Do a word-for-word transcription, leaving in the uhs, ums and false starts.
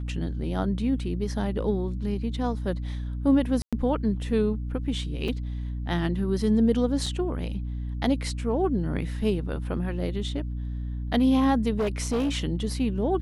unfortunately on duty beside old Lady Chelford, whom it was important to propitiate, and who was in the middle of a story, an extraordinary favour from her ladyship, and he had the vexation to see Lord